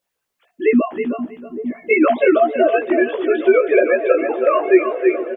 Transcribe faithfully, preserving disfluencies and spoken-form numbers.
Les morts, les morts, les morts, et non seulement cela veut dire que la personne est santé.